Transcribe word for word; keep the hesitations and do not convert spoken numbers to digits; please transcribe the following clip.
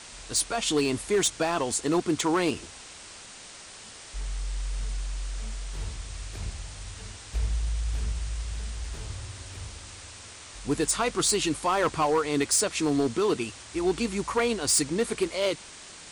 especially in fierce battles in open terrain. With its high-precision firepower and exceptional mobility, it will give Ukraine a significant edge.